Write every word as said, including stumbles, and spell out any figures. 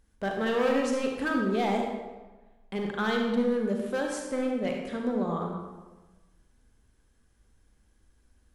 But my orders ain't come yet, and I'm doing the first thing that come along.